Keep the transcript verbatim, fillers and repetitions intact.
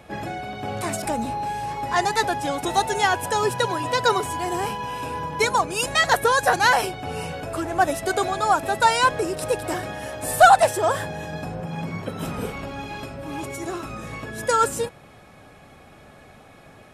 確かにあなたたちを粗雑に扱う人もいたかもしれない。でもみんながそうじゃない。これまで人と物は支え合って生きてきた。そうでしょ。もう一度人を信